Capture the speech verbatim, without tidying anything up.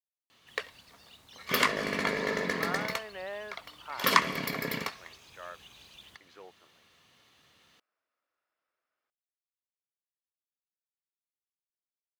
Mine as pie, exclaimed Sharp exultantly.